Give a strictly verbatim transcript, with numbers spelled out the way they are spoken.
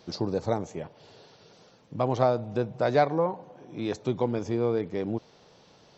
el sur de Francia. Vamos a detallarlo y estoy convencido de que